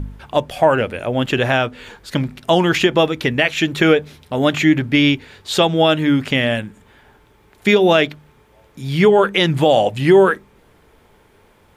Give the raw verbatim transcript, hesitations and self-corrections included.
a part of it. I want you to have some ownership of it, connection to it. I want you to be someone who can feel like you're involved. You're